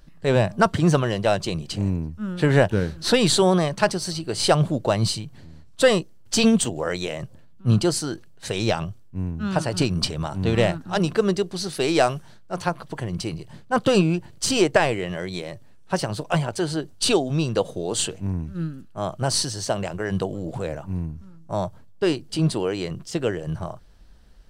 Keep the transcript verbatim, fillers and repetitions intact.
对不对？那凭什么人家要借你钱？嗯，是不是？对。所以说呢，它就是一个相互关系。对金主而言，你就是肥羊，嗯，他才借你钱嘛，嗯、对不对？嗯、啊，你根本就不是肥羊，那他不可能借你。那对于借贷人而言，他想说，哎呀，这是救命的活水，嗯嗯啊，那事实上两个人都误会了，嗯哦、啊，对金主而言，这个人哈、啊，